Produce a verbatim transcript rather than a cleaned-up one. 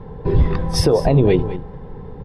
So anyway,